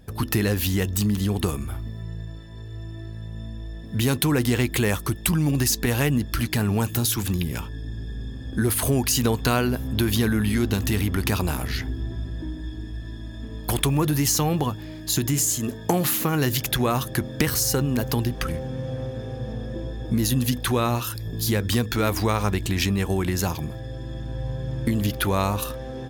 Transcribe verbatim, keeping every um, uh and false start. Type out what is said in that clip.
coûté la vie à dix millions d'hommes. Bientôt, la guerre éclair que tout le monde espérait n'est plus qu'un lointain souvenir. Le front occidental devient le lieu d'un terrible carnage. Quand au mois de décembre se dessine enfin la victoire que personne n'attendait plus. Mais une victoire qui a bien peu à voir avec les généraux et les armes. Une victoire